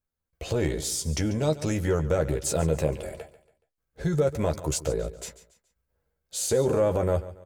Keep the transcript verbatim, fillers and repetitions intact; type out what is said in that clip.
Please do not leave your baggage unattended. Hyvät matkustajat, seuraavana